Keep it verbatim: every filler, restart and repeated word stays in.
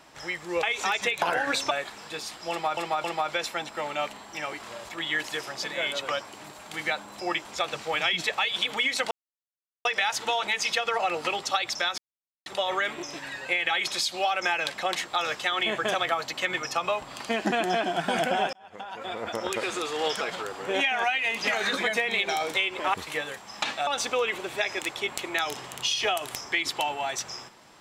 We grew up. I, I take full respect. Just one of my one of my one of my best friends growing up. You know, three years difference in age, but we've got forty. It's not the point. I used to. I, he, we used to play basketball against each other on a Little Tykes basketball rim, and I used to swat him out of the country, out of the county, and pretend like I was Dikembe Mutombo. Only because it was a Little Tykes rim, right? Yeah, right. And you know, just pretending and up together. Uh, responsibility for the fact that the kid can now shove baseball-wise.